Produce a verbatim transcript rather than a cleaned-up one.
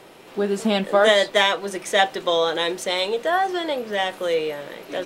with his hand first? That that was acceptable, and I'm saying it doesn't exactly. Uh, it doesn't